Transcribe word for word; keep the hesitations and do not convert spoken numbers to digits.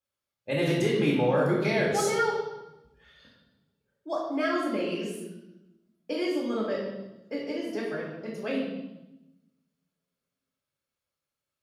And if it did mean more, who cares? Well, now, well, nowadays, it is a little bit, it, it is different. It's way